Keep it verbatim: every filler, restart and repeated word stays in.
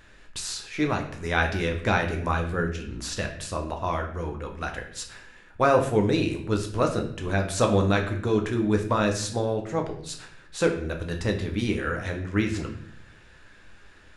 She liked the idea of guiding my virgin steps on the hard road of letters, while for me it was pleasant to have someone I could go to with my small troubles, certain of an attentive ear and reason.